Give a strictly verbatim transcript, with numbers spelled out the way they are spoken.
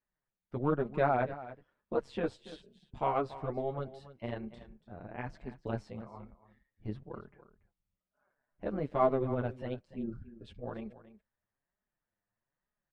the Word of God, let's just pause for a moment and uh, ask His blessing on His Word. Heavenly Father, we want to thank you this morning